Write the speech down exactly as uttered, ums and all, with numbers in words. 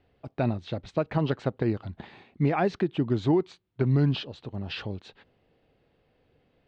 dann als etwas, das kann ich akzeptieren. Mir eis geht ja gesagt, der Mensch ist darunter schuld.